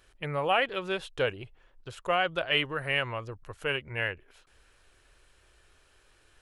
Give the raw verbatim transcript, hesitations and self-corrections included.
In the light of this study, describe the Abraham of the prophetic narratives.